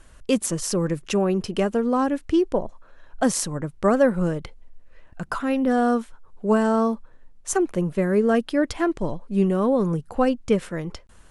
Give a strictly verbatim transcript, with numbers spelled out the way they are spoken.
It's a sort of joined-together lot of people, a sort of brotherhood, a kind of, well, something very like your temple, you know, only quite different.